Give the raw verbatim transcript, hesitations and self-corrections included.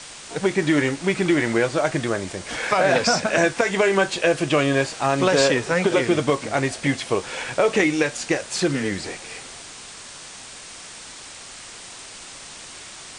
We can do it in we can do it in Wales. I can do anything. Fabulous. Uh, uh, thank you very much uh, for joining us, and bless uh, you. Thank good you. Good luck with the book, and it's beautiful. Okay, let's get some music.